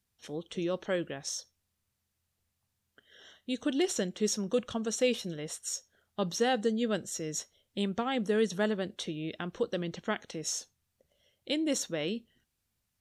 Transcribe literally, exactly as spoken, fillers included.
to your progress. You could listen to some good conversationalists, observe the nuances, imbibe those relevant to you and put them into practice. In this way,